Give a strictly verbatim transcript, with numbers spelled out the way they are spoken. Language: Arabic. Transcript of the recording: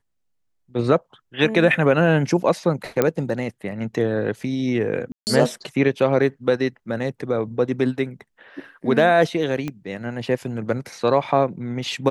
بالظبط. غير كده مم. احنا بقينا نشوف اصلا كباتن بنات، يعني انت في ناس بالظبط. كتير اتشهرت بدت بنات تبقى بادي بيلدينج، مم. وده شيء غريب. يعني انا شايف ان البنات الصراحة مش